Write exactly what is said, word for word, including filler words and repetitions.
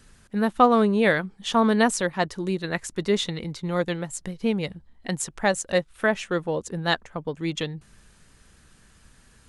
In the following year, Shalmaneser had to lead an expedition into northern Mesopotamia and suppress a fresh revolt in that troubled region.